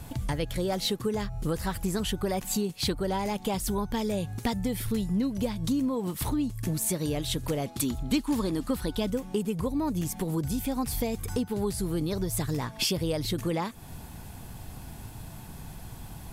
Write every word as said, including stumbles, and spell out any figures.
Avec Réal Chocolat, votre artisan chocolatier, chocolat à la casse ou en palais, pâte de fruits, nougat, guimauve, fruits ou céréales chocolatées. Découvrez nos coffrets cadeaux et des gourmandises pour vos différentes fêtes et pour vos souvenirs de Sarlat. Chez Réal Chocolat,